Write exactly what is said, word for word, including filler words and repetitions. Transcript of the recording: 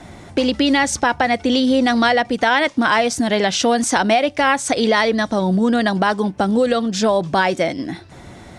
Pilipinas papanatilihin ng malapitan at maayos na relasyon sa Amerika sa ilalim ng pamumuno ng bagong Pangulong Joe Biden.